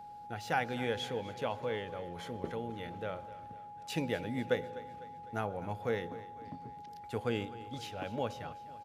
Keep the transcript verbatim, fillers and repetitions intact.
那下一个月是我们教会的五十五周年的庆典的预备，那我们会就会一起来默想